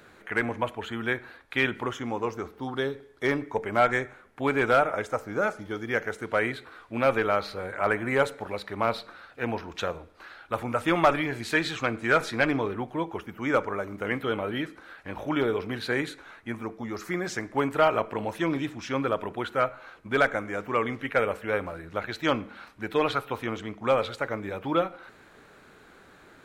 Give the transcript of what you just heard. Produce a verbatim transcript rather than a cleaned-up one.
Creemos más posible que el próximo dos de octubre en Copenhague puede dar a esta ciudad y yo diría que a este país una de las eh, alegrías por las que más hemos luchado. La Fundación Madrid dieciséis es una entidad sin ánimo de lucro constituida por el Ayuntamiento de Madrid en julio de dos mil seis y entre cuyos fines se encuentra la promoción y difusión de la propuesta de la candidatura olímpica de la ciudad de Madrid. La gestión de todas las actuaciones vinculadas a esta candidatura